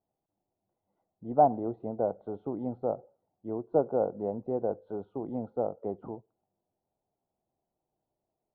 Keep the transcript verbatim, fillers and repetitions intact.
黎曼流形的指数映射由这个连接的指数映射给出。